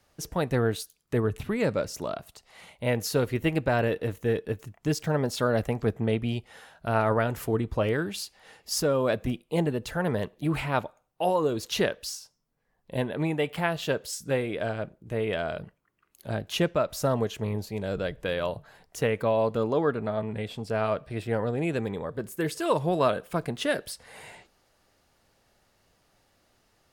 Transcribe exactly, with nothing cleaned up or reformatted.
this point, there was there were three of us left. And so if you think about it, if the if this tournament started, I think, with maybe uh, around forty players. So at the end of the tournament, you have all of those chips. And I mean, they cash up, they uh, they uh, uh, chip up some, which means, you know, like they'll take all the lower denominations out because you don't really need them anymore. But there's still a whole lot of fucking chips.